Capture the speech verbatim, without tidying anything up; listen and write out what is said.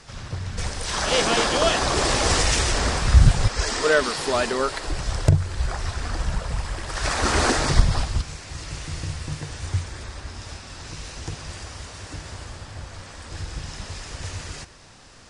Hey, how you doing? Whatever, fly dork.